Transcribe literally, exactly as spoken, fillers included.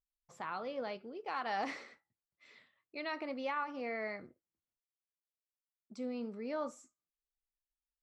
Sally, like, we gotta, you're not going to be out here doing reels